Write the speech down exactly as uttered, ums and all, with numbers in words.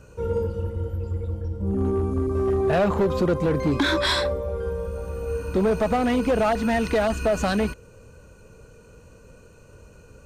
ऐ खूबसूरत लड़की, तुम्हें पता नहीं कि राजमहल के आसपास आने